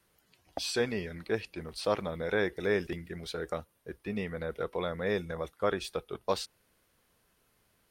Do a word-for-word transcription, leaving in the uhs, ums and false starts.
Seni on kehtinud sarnane reegel eeltingimusega, et inimene peab olema eelnevalt karistatud vast-